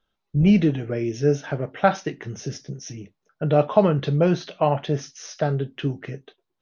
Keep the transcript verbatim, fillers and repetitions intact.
Kneaded erasers have a plastic consistency and are common to most artists' standard toolkit.